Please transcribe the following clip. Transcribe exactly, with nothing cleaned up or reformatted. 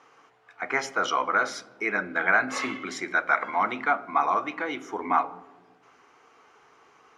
Aquestes obres eren de gran simplicitat harmònica, melòdica i formal.